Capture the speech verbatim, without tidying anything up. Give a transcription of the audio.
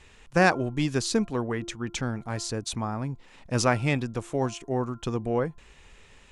"That will be the simpler way to return," I said, smiling, as I handed the forged order to the boy.